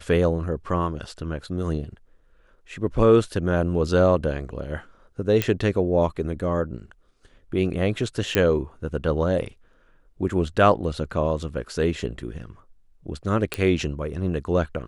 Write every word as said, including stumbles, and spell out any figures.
fail in her promise to Maximilian, she proposed to Mademoiselle Danglars that they should take a walk in the garden, being anxious to show that the delay, which was doubtless a cause of vexation to him, was not occasioned by any neglect on